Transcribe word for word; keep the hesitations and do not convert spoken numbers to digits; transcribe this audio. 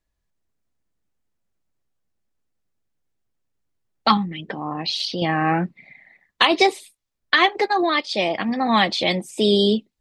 Oh my gosh, yeah. I just I'm gonna watch it. I'm gonna watch it and see.